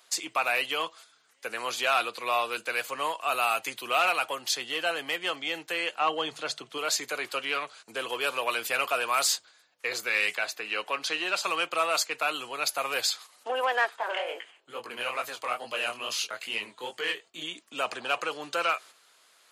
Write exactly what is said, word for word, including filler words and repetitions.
Y para ello tenemos ya al otro lado del teléfono a la titular, a la consellera de Medio Ambiente, Agua, Infraestructuras y Territorio del Gobierno valenciano, que además es de Castelló. Consellera Salomé Pradas, ¿qué tal? Buenas tardes. Muy buenas tardes. Lo primero, gracias por acompañarnos aquí en COPE. Y la primera pregunta era,